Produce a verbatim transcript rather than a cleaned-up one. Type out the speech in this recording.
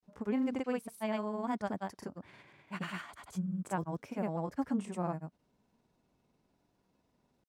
볼륨 듣고 있었어요. 하나, 하나, 투. 야, 진짜 어떻게 어떻게 하면 좋아요.